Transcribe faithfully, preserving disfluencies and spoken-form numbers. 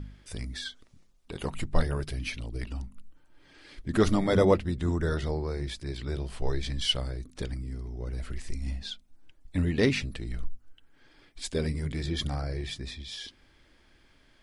things that occupy our attention all day long. Because no matter what we do, there's always this little voice inside telling you what everything is in relation to you. It's telling you this is nice, this is